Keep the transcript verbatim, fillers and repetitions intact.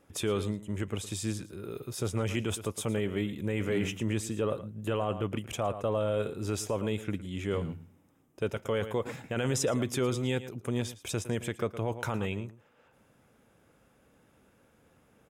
ambiciozní tím, že prostě si se snaží dostat co nejvej, nejvejš, tím, že si dělá, dělá dobrý přátelé ze slavných lidí, že jo. To je takové jako, já nevím, jestli ambiciozní je úplně přesný překlad toho cunning.